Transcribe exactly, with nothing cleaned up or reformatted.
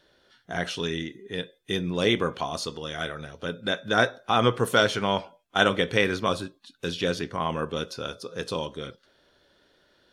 actually in, in labor, possibly. I don't know. But that, that I'm a professional. I don't get paid as much as Jesse Palmer, but uh, it's, it's all good.